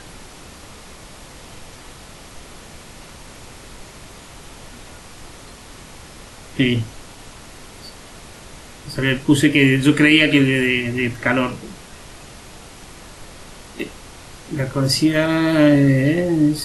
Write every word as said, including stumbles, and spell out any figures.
Sí. O sea, que puse que yo creía que de, de, de calor. La correcida es...